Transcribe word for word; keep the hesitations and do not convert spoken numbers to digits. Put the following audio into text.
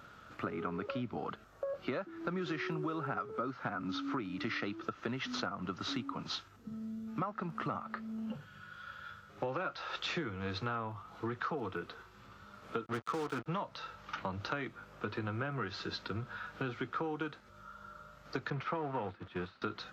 played on the keyboard. Here, the musician will have both hands free to shape the finished sound of the sequence. Malcolm Clarke. Well, that tune is now recorded, but recorded not on tape, but in a memory system that has recorded the control voltages that